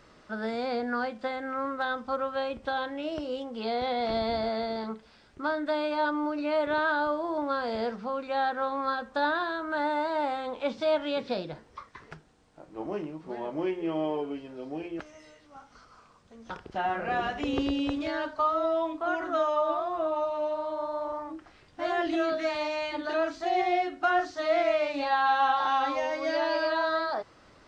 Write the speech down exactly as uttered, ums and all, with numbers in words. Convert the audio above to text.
De noite não dá proveito a ninguém. Mandei a mulher a unha, esfolharon a tamén. Este é Riacheira. Do Muiño, con a Muiño, viñen do Muiño. Tarradiña con cordón, ali dentro se pasea. Ai, ai, ai.